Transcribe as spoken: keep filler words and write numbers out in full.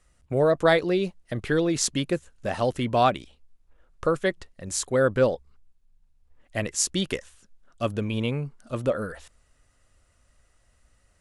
More uprightly and purely speaketh the healthy body, perfect and square built, and it speaketh of the meaning of the earth.